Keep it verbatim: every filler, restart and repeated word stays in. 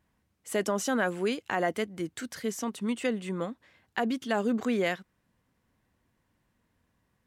Cet ancien avoué, à la tête des toutes récentes Mutuelles du Mans, habite la rue Bruyère.